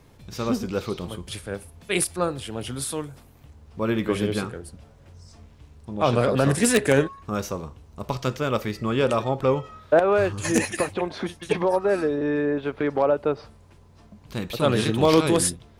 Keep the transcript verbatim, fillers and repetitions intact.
Ça va, c'était de la flotte en dessous. J'ai fait faceplant, j'ai mangé le sol. Bon allez les gars, j'ai bien. On, ah, on, a, on a maîtrisé quand même. Ouais, ça va. À part Tintin, elle a failli se noyer à la rampe là-haut. Ah ouais, je suis parti en dessous du bordel et j'ai failli boire la tasse. Putain, et puis attends, mais j'ai moi l'auto aussi.